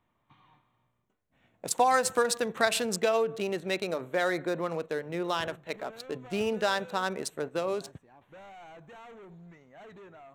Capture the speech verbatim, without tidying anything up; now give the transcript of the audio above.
As far as first impressions go, Dean is making a very good one with their new line of pickups. The Dean Dime Time is for those